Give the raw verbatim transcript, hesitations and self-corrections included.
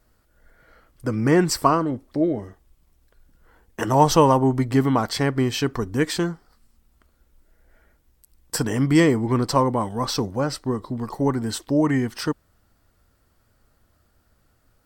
the men's Final Four. And also, I will be giving my championship prediction to the N B A. We're going to talk about Russell Westbrook, who recorded his fortieth triple.